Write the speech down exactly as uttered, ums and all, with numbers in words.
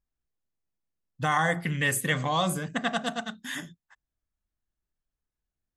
Darkness, trevosa.